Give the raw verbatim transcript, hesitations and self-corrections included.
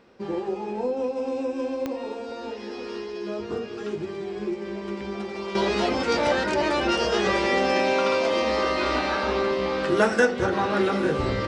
London फरमावा London